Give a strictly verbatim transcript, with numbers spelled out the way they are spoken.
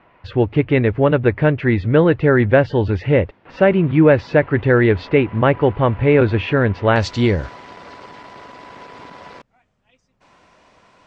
will kick in if one of the country's military vessels is hit, citing U S Secretary of State Michael Pompeo's assurance last year.